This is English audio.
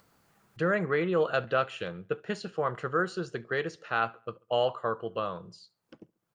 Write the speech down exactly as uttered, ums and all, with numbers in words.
During radial abduction, the pisiform traverses the greatest path of all carpal bones.